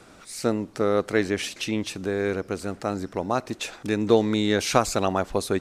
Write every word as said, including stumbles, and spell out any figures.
Sunt treizeci și cinci de reprezentanți diplomatici. Din două mii șase n-a mai fost o